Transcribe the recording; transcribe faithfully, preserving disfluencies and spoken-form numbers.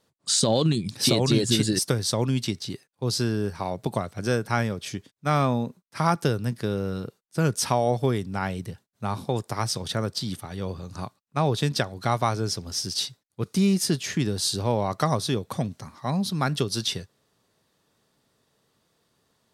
熟女姐姐是不是？对，熟女姐姐，或是好不管，反正她很有趣。那她的那个真的超会奶的，然后打手枪的技法又很好。然后我先讲我跟她发生什么事情。我第一次去的时候啊，刚好是有空档，好像是蛮久之前。